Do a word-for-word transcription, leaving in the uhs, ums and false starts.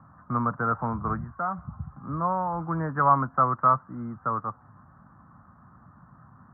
numer telefonu do rodzica. No ogólnie działamy cały czas i cały czas